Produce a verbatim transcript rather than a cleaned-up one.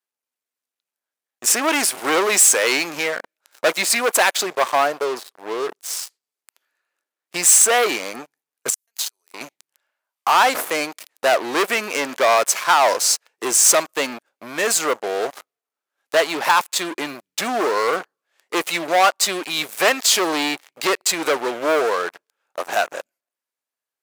You see what he's really saying here? Like, do you see what's actually behind those words? He's saying, essentially, I think that living in God's house is something miserable that you have to endure if you want to eventually get to the reward of heaven.